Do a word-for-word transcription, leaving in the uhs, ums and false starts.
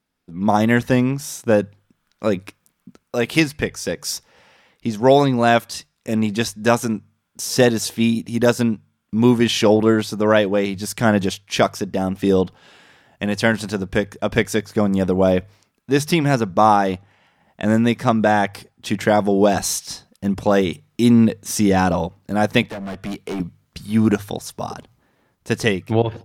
minor things that, like, like his pick six. He's rolling left, and he just doesn't set his feet. He doesn't move his shoulders the right way. He just kind of just chucks it downfield, and it turns into the pick a pick six going the other way. This team has a bye, and then they come back to travel west and play in Seattle, and I think that might be a beautiful spot to take. Well,